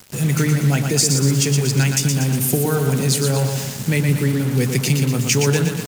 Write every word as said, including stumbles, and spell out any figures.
An agreement like this in the region was nineteen ninety-four, when Israel made an agreement with the Kingdom of Jordan